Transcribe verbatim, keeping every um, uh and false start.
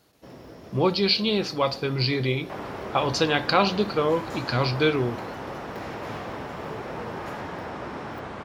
Młodzież nie jest łatwym jury, a ocenia każdy krok i każdy ruch.